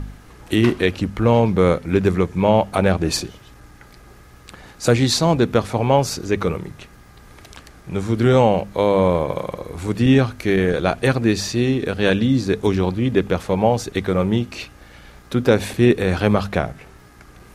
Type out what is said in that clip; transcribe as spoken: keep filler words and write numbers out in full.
et, et qui plombe le développement en R D C. S'agissant des performances économiques, nous voudrions euh, vous dire que la R D C réalise aujourd'hui des performances économiques tout à fait euh, remarquables.